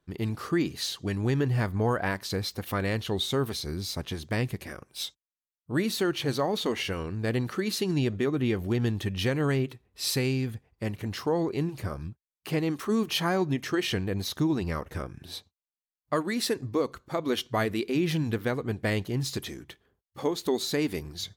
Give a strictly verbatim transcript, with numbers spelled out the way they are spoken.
increase when women have more access to financial services such as bank accounts. Research has also shown that increasing the ability of women to generate, save, and control income can improve child nutrition and schooling outcomes. A recent book published by the Asian Development Bank Institute, Postal Savings,